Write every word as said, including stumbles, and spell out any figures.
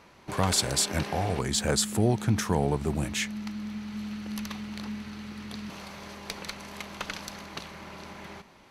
process and always has full control of the winch.